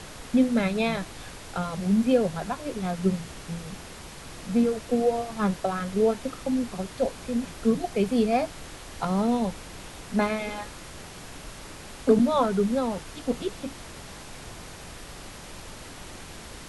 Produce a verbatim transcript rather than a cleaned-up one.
Nhưng mà nha, ờ, bún riêu ở ngoài Bắc ấy là dùng ừ, riêu cua hoàn toàn luôn chứ không có trộn thêm bất cứ một cái gì hết. Ồ, mà đúng rồi, đúng rồi, ít một ít thịt.